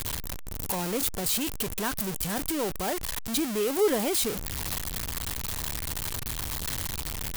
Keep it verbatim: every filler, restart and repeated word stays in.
college પછી કેટલાક વિદ્યાર્થીઓ પર જે દેવું રહે છે